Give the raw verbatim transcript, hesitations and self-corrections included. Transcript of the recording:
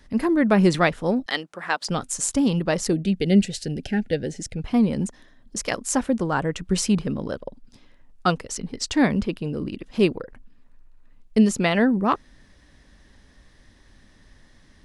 Encumbered by his rifle, and perhaps not sustained by so deep an interest in the captive as his companions, the scout suffered the latter to precede him a little, Uncas in his turn taking the lead of Heyward. In this manner, Rob